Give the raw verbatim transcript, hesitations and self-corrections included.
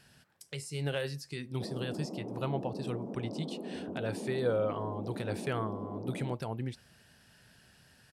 Et c'est une réalisatrice qui est, donc c'est une réalisatrice qui est vraiment portée sur le politique. Elle a fait, euh, un, donc elle a fait un documentaire en deux mille